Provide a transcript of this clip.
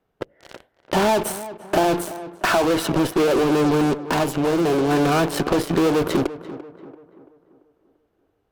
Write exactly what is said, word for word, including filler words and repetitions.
That's, that's how we're supposed to be at women when, as women, we're not supposed to be able to